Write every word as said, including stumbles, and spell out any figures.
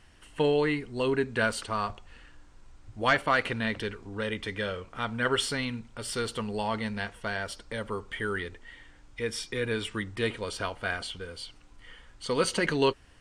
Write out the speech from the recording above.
fully loaded desktop, Wi-Fi connected, ready to go. I've never seen a system log in that fast ever, period. It's, it is ridiculous how fast it is. So let's take a look